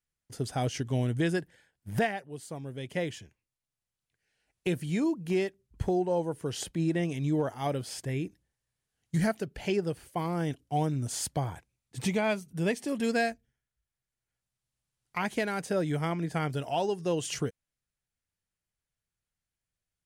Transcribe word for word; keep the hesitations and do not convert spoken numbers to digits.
house you're going to visit. That was summer vacation. If you get pulled over for speeding and you are out of state, you have to pay the fine on the spot. Did you guys, do they still do that? I cannot tell you how many times in all of those trips